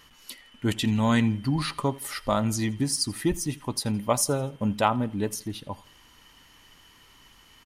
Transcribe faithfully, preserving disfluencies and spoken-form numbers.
Durch den neuen Duschkopf sparen Sie bis zu vierzig Prozent Wasser und damit letztlich auch